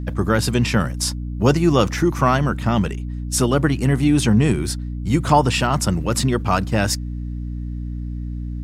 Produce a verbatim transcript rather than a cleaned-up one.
At Progressive Insurance, whether you love true crime or comedy, celebrity interviews or news, you call the shots on what's in your podcast